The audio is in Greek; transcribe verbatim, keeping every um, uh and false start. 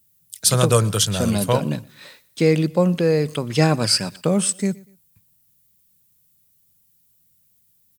Στον το, Αντώνη το συνάδελφο. Αντώνη, ναι. Και λοιπόν το, το διάβασε αυτός και